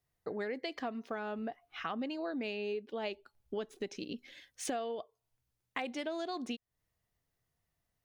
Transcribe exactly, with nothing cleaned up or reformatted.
Where did they come from? How many were made? Like, what's the tea? So I did a little deep